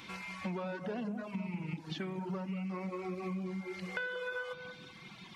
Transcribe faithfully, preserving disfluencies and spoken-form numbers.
വദനം ചുവന്നു.